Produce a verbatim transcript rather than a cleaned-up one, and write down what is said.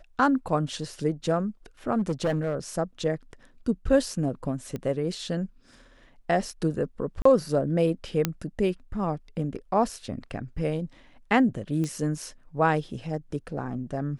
unconsciously jumped from the general subject to personal consideration as to the proposal made him to take part in the Austrian campaign and the reasons why he had declined them.